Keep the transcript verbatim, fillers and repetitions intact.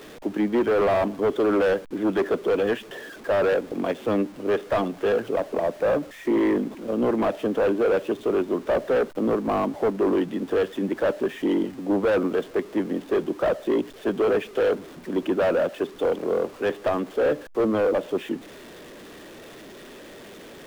Cu privire la voturile judecătorești, care mai sunt restante la plată și în urma centralizării acestor rezultate, în urma acordului dintre sindicate și guvern, respectiv Ministerul Educației, se dorește lichidarea acestor restanțe până la sfârșit.